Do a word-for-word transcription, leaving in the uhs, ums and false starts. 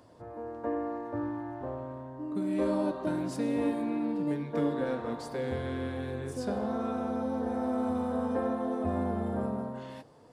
kui ootan sind, mind tugevaks teed sa.